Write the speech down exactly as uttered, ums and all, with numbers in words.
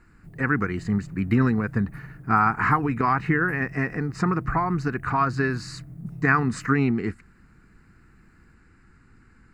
everybody seems to be dealing with, and uh, how we got here, and, and some of the problems that it causes downstream if